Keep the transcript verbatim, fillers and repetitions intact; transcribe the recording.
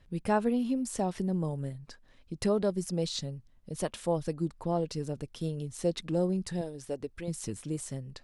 Recovering himself in a moment, he told of his mission, and set forth the good qualities of the king in such glowing terms that the princess listened.